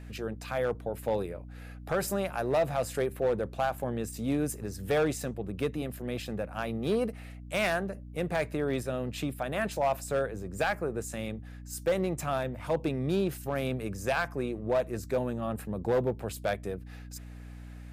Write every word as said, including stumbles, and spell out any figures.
your entire portfolio. Personally, I love how straightforward their platform is to use. It is very simple to get the information that I need, and Impact Theory's own chief financial officer is exactly the same, spending time helping me frame exactly what is going on from a global perspective.